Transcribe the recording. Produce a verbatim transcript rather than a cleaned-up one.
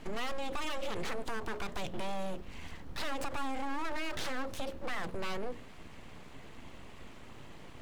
หน้านี้ก็ยังเห็นทำตัวปกติดีใครจะไปรู้ว่าเขาคิดแบบนั้น